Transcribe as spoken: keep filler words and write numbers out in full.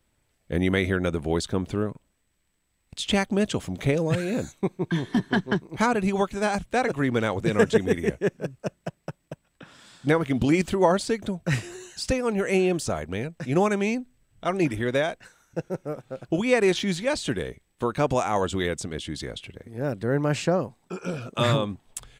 And you may hear another voice come through. It's Jack Mitchell from K L I N. How did he work that, that agreement out with N R G Media? Now we can bleed through our signal? Stay on your A M side, man. You know what I mean? I don't need to hear that. Well, we had issues yesterday. For a couple of hours, we had some issues yesterday. Yeah, during my show. um,